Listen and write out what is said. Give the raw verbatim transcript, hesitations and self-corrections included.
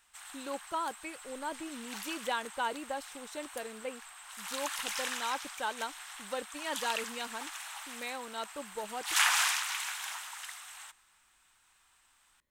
ਲੋਕਾਂ ਅਤੇ ਉਨ੍ਹਾਂ ਦੀ ਨਿੱਜੀ ਜਾਣਕਾਰੀ ਦਾ ਸ਼ੋਸ਼ਣ ਕਰਨ ਲਈ ਜੋ ਖ਼ਤਰਨਾਕ ਚਾਲਾਂ ਵਰਤੀਆਂ ਜਾ ਰਹੀਆਂ ਹਨ, ਮੈਂ ਉਨ੍ਹਾਂ ਤੋਂ ਬਹੁਤ